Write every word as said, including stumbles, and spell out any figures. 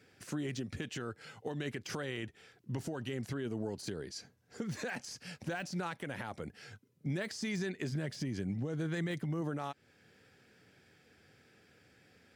free agent pitcher or make a trade before game three of the World Series. that's that's not going to happen. Next season is next season, whether they make a move or not.